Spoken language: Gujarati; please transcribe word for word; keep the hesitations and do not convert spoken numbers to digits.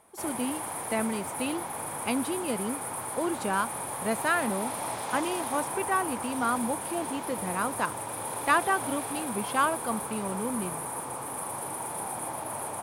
સુધી તેમણે સ્ટીલ, એન્જિનિયરિંગ, ઊર્જા, રસાયણો અને હોસ્પિટાલિટીમાં મુખ્ય હિત ધરાવતા ટાટા ગ્રૂપની વિશાળ કંપનીઓનું નિર્માણ